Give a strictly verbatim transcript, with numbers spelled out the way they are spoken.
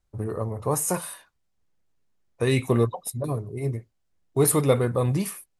بيبقى متوسخ؟ ده ايه كل الرقص ده ولا ايه ده؟ واسود لما يبقى نضيف؟